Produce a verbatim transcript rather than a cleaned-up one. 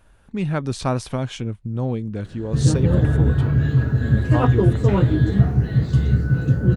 Let me have the satisfaction of knowing that you are safe and food.